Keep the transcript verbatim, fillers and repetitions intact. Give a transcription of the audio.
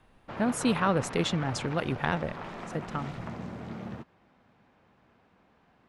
I don't see how the station master let you have it, said Tom.